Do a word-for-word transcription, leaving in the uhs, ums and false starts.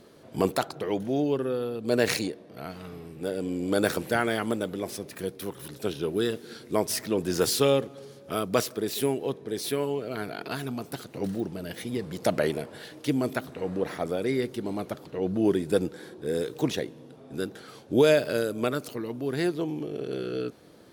منطقة عبور مناخية. المناخ نتاعنا يعملنا بالانسيكلون توقف الثلج الجوية، لانتيسيكلون ديزاسور، باس بريسيون، اوت بريسيون. احنا منطقة عبور مناخية بطبعنا، كما منطقة عبور حضارية، كما منطقة عبور إذن كل شيء. إذن ومناطق العبور هذم